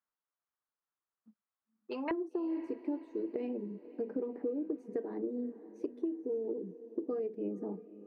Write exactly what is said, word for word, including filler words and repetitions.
익명성 지켜주되 그 그런 교육을 진짜 많이 시키고 그거에 대해서